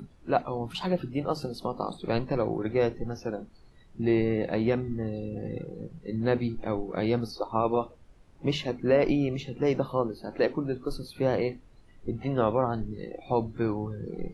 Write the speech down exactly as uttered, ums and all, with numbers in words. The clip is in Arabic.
لا هو مفيش حاجه في الدين اصلا اسمها تعصب. يعني انت لو رجعت مثلا لايام النبي او ايام الصحابه مش هتلاقي مش هتلاقي ده خالص. هتلاقي كل القصص فيها ايه؟ الدين عباره عن حب و